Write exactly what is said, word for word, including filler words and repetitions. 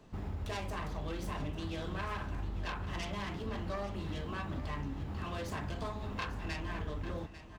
รายจ่ายของบริษัทมันมีเยอะมากกับพนักงานที่มันก็มีเยอะมากเหมือนกันทางบริษัทก็ต้องปรับพนักงานลดลง